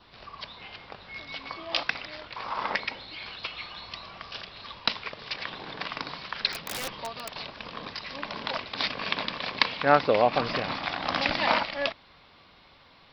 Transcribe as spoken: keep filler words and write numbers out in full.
让他手要放下。